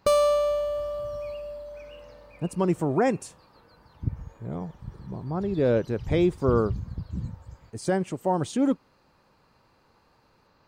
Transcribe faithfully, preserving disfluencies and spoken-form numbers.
That's money for rent. You know, money to, to pay for essential pharmaceutical.